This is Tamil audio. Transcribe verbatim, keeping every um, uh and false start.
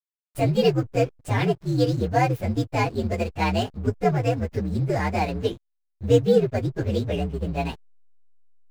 சந்திரகுப்தர் சாணக்கியரை எவ்வாறு சந்தித்தார் என்பதற்கான புத்த மத மற்றும் இந்து ஆதாரங்கள் வெவ்வேறு பதிப்புகளை வழங்குகின்றன.